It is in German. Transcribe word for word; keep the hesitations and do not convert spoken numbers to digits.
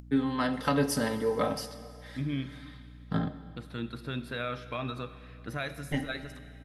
wie du in meinem traditionellen Yoga hast. Mhm. Ja. Das tönt, das tönt sehr spannend. Also, das heißt, das ist eigentlich das